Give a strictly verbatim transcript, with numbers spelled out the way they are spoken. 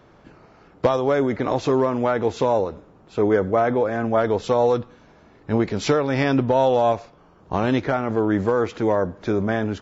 By the way, we can also run Waggle Solid. So we have Waggle and Waggle Solid, and we can certainly hand the ball off on any kind of a reverse to our to the man who's